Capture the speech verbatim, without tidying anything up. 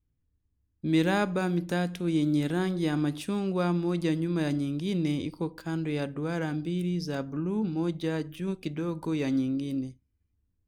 Miraba mitatu yenye rangi ya machungwa moja nyuma ya nyingine iko kando ya duara mbili za blue moja juu kidogo ya nyingine.